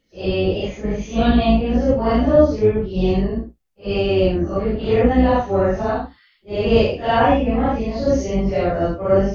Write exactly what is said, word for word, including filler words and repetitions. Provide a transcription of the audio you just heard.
eh, expresiones que no se pueden traducir bien eh, o que pierden la fuerza de que cada idioma tiene su esencia, ¿verdad? Por